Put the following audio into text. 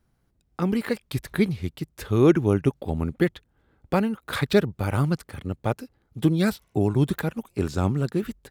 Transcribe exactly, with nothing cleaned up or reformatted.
امریکہ کتھ کٔنۍ ہیٚکہ تھرڈ ورلڈ قومن پیٹھ پنٕنۍ کچھر برآمد کرنہٕ پتہٕ دنیاہس آلودٕ کرنک الزام لگٲوتھ؟